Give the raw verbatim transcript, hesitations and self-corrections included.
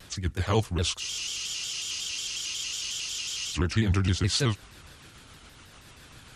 To get the health risks, Surgery introduces